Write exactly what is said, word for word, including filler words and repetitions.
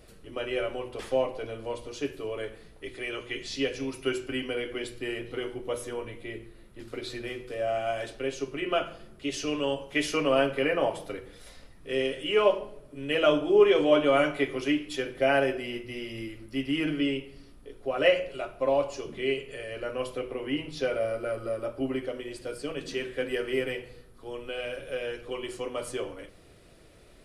in maniera molto forte nel vostro settore, e credo che sia giusto esprimere queste preoccupazioni che il Presidente ha espresso prima, che sono, che sono anche le nostre. Eh, io nell'augurio voglio anche così cercare di, di, di dirvi qual è l'approccio che eh, la nostra provincia, la, la, la pubblica amministrazione cerca di avere con, eh, con l'informazione.